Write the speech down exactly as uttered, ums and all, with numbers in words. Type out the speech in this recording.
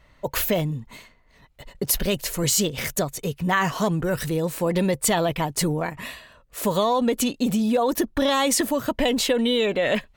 Ook fan. Het spreekt voor zich dat ik naar Hamburg wil voor de Metallica Tour. Vooral met die idiote prijzen voor gepensioneerden.